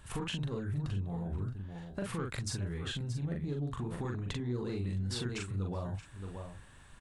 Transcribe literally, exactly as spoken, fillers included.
Fortune teller hinted, moreover, that for considerations he might be able to afford material aid in the search for the well.